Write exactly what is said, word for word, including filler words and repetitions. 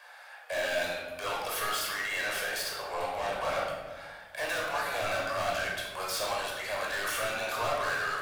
and built the first three D interface to the World Wide Web. Ended up working on that project with someone who's become a dear friend and collaborator